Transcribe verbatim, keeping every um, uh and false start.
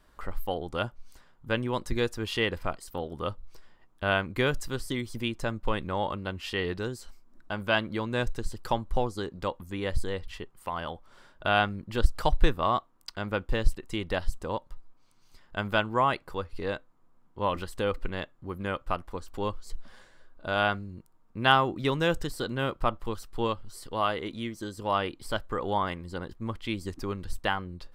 folder. Then you want to go to the shader packs folder. Um, go to the SusiV ten point oh and then shaders, and then you'll notice a composite.vsh file. Um, just copy that and then paste it to your desktop, and then right click it, well just open it with Notepad plus plus. Um, now you'll notice that Notepad plus plus, like, it uses like separate lines and it's much easier to understand